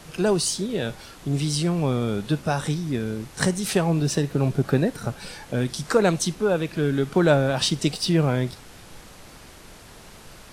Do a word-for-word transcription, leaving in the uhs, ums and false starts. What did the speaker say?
Là aussi, euh, une vision euh, de Paris euh, très différente de celle que l'on peut connaître, euh, qui colle un petit peu avec le, le pôle architecture hein,